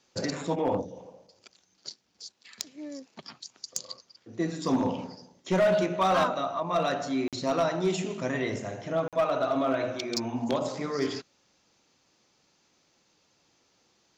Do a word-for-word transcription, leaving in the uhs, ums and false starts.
तेच somo. तेच somo. Kira ki pala ta amala ji shala nishu karere sa. Kira pala ta amala ki most favorite